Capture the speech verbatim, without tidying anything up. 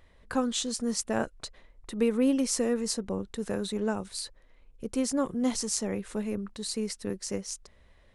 consciousness that, to be really serviceable to those he loves, it is not necessary for him to cease to exist.